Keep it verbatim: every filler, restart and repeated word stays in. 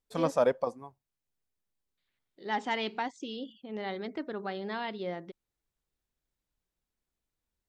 Son las arepas, ¿no? Las arepas sí, generalmente, pero hay una variedad de...